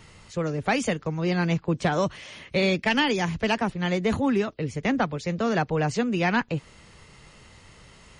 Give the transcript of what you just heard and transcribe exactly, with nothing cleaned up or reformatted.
solo de Pfizer, como bien han escuchado. Eh, Canarias espera que a finales de julio el setenta por ciento de la población diana esté